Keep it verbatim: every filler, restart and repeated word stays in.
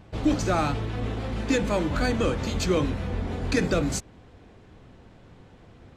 Quốc gia, tiên phong khai mở thị trường, kiên tâm